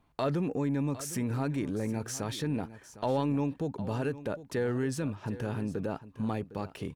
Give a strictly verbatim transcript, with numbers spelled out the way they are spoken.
ꯑꯗꯨꯝ ꯑꯣꯏꯅꯃꯛ ꯁꯤꯡꯍꯒꯤ ꯂꯩꯉꯥꯛ ꯁꯥꯁꯟꯅ ꯑꯋꯥꯡ ꯅꯣꯡꯄꯣꯛ ꯚꯥꯔꯠꯇ ꯇꯦꯔꯣꯔꯤꯖꯝ ꯍꯟꯊꯍꯟꯕꯗ ꯃꯥꯏ ꯄꯥꯛꯈꯤ꯫